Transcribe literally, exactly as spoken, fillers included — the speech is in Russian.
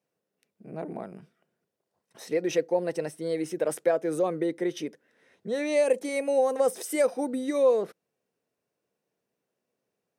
Нормально. В следующей комнате на стене висит распятый зомби и кричит: «Не верьте ему, он вас всех убьет!»